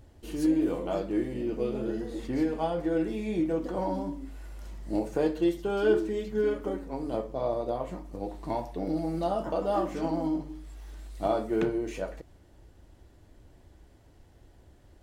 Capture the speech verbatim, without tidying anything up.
Sur la dure, sur un violino quand on fait triste figure qu'on n'a pas d'argent, quand on n'a pas d'argent, adieu cher